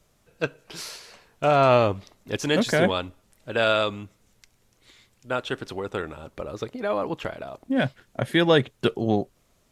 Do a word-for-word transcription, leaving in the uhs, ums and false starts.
um, it's an interesting okay. one. And, um, not sure if it's worth it or not, but I was like, you know what, we'll try it out. Yeah, I feel like well,